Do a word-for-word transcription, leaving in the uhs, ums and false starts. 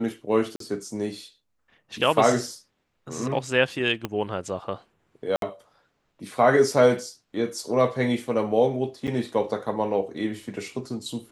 ich bräuchte es jetzt nicht. Ich Die glaube, Frage es, ist, es ist hm, auch sehr viel Gewohnheitssache. ja, die Frage ist halt jetzt unabhängig von der Morgenroutine, ich glaube, da kann man auch ewig viele Schritte hinzufügen.